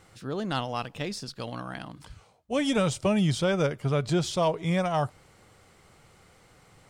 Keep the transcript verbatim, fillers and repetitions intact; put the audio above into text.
There's really not a lot of cases going around. Well, you know, it's funny you say that because I just saw in our